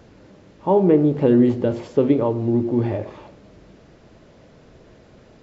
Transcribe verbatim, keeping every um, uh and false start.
how many calories does a serving of Muruku have